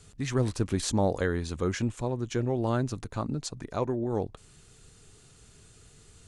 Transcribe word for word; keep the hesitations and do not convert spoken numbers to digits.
These relatively small areas of ocean follow the general lines of the continents of the outer world.